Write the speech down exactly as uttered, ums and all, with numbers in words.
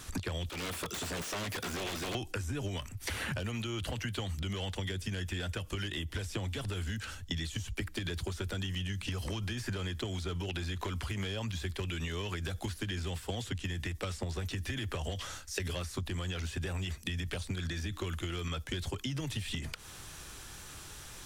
quarante-neuf soixante-cinq zéro zéro zéro un. Un homme de trente-huit ans demeurant en Gâtine a été interpellé et placé en garde à vue. Il est suspecté d'être cet individu qui rôdait ces derniers temps aux abords des écoles primaires du secteur de Niort et d'accoster les enfants, ce qui n'était pas sans inquiéter les parents. C'est grâce au témoignage de ces derniers et des personnels des écoles que l'homme a pu être identifié.